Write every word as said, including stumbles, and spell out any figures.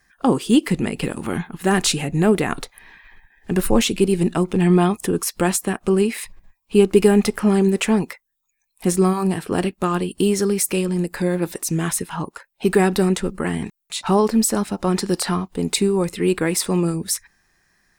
Oh, he could make it over, of that she had no doubt. And before she could even open her mouth to express that belief, he had begun to climb the trunk. His long, athletic body easily scaling the curve of its massive hulk, he grabbed onto a branch, hauled himself up onto the top in two or three graceful moves.